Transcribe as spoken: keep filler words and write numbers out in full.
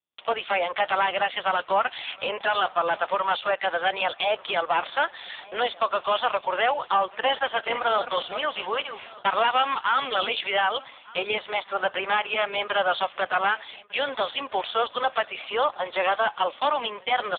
Spotify en català gràcies a l'acord entre la plataforma sueca de Daniel Ek i el Barça. No és poca cosa, recordeu, el tres de setembre del dos mil divuit parlàvem amb l'Aleix Vidal. Ell és mestre de primària, membre de Softcatalà i un dels impulsors d'una petició engegada al fòrum intern de